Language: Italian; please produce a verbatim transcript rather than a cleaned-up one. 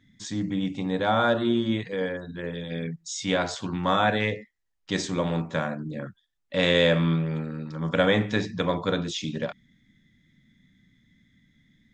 possibili itinerari, eh, le- sia sul mare che sulla montagna. Ehm, veramente devo ancora decidere.